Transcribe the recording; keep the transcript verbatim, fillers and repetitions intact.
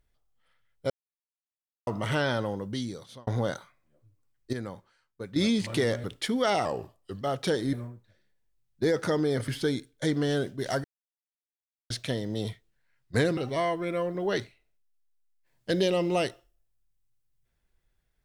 I was behind on a bill somewhere, you know. But these cats, for two hours, about to tell you, they'll come in if you say, hey, man, I just came in. Man, it's already on the way. And then I'm like,